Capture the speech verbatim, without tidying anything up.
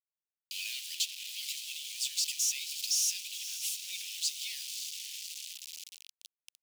Average Pocket Money users can save up to seven hundred forty dollars a year.